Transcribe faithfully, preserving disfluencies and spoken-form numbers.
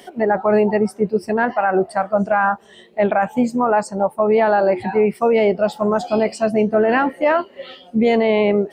del acuerdo interinstitucional para luchar contra el racismo, la xenofobia, la L G T B I fobia y otras formas conexas de intolerancia. Viene